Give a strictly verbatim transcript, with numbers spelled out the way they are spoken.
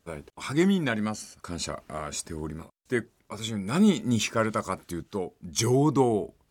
励みになります。感謝しております。で、私何に惹かれたかっていうと、情動。